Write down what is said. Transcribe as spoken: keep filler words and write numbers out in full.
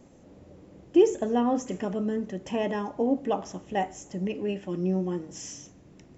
this allows the government to tear down old blocks of flats to make way for new ones